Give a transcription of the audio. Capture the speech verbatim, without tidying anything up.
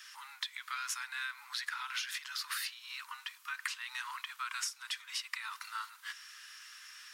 und über seine musikalische Philosophie und über Klänge und über das natürliche Gärtnern.